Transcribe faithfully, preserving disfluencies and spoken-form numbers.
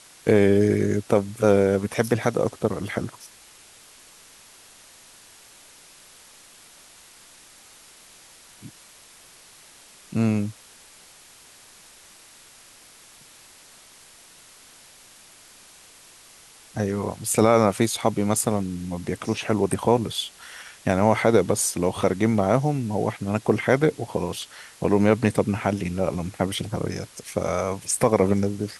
إيه طب آه، بتحبي الحادق اكتر ولا الحلو؟ امم. ايوه بس لا، انا في صحابي مثلا ما بياكلوش حلوه دي خالص. يعني هو حادق بس لو خارجين معاهم هو احنا ناكل حادق وخلاص. اقول لهم يا ابني طب نحلي، لا لا ما بنحبش الحلويات، فبستغرب الناس دي.